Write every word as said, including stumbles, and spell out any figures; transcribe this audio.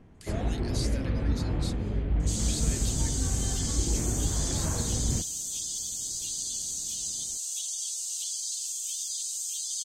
for like aesthetic reasons.